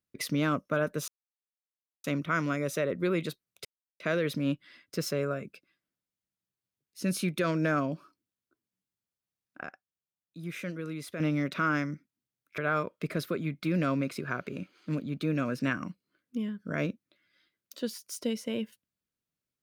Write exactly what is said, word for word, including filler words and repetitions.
freaks me out, but at the s same time, like I said, it really just t tethers me to say, like since you don't know uh, you shouldn't really be spending your time it out because what you do know makes you happy, and what you do know is now. Yeah. Right? Just stay safe.